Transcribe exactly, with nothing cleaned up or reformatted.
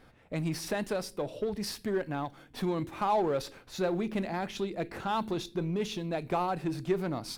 And he sent us the Holy Spirit now to empower us so that we can actually accomplish the mission that God has given us.